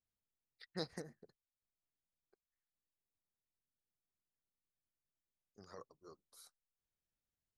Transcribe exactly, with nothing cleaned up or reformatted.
يا نهار ابيض.